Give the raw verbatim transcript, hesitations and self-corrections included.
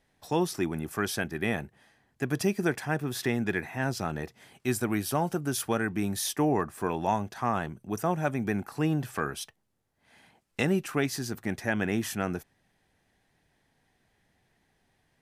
closely when you first sent it in, the particular type of stain that it has on it is the result of the sweater being stored for a long time without having been cleaned first. Any traces of contamination on the